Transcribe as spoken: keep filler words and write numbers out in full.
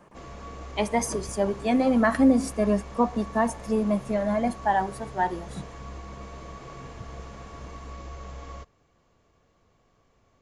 Es decir, se obtienen imágenes estereoscópicas tridimensionales para usos varios.